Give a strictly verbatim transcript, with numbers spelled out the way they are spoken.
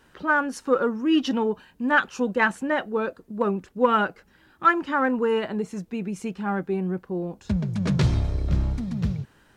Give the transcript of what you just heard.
plans for a regional natural gas network won't work. I'm Karen Weir and this is B B C Caribbean Report.